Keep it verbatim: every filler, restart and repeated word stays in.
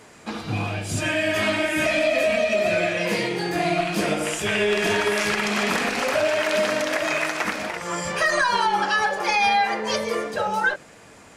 I sing in the rain, just sing in the rain. Hello out there, this is Dora.